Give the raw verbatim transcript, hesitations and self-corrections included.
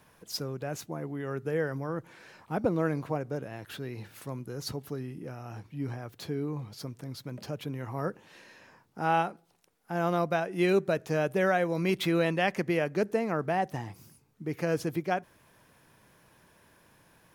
So that's why we are there, and we're. I've been learning quite a bit actually from this. Hopefully uh, you have too. Something's been touching your heart. Uh, I don't know about you, but uh, there I will meet you, and that could be a good thing or a bad thing, because if you got